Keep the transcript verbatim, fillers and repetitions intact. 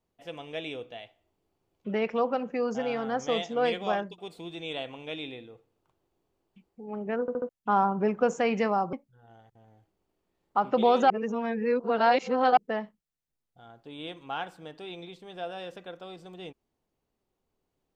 ऐसे मंगल ही होता है। देख लो, कंफ्यूज नहीं होना, सोच लो एक बार। तो कुछ सूझ नहीं रहा है, मंगल ही ले लो। मंगल, हाँ बिल्कुल सही जवाब। हाँ हाँ। अब तो बहुत ज्यादा इसमें भी बड़ा इशू आता है। हाँ तो ये मार्स में तो इंग्लिश में ज्यादा ऐसे करता हूँ, इसलिए मुझे